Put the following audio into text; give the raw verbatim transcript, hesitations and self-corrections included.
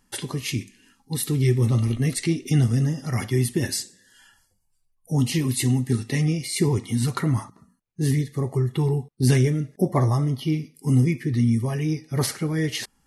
Слухачі, у студії Богдан Рудницький і новини Радіо СБС. Отже, у цьому бюлетені сьогодні, зокрема, звіт про культуру взаємин у парламенті у Новій Південній Валії розкриває